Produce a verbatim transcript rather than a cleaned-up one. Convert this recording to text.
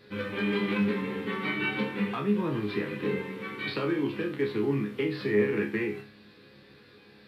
Amigo anunciante, ¿sabe usted que según S R P